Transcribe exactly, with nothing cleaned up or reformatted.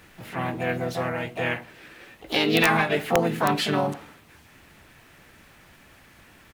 the front there, those are right there. And you now have a fully functional